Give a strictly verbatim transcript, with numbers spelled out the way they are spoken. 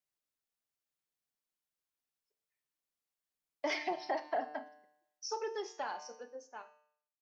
Só pra testar, só pra testar.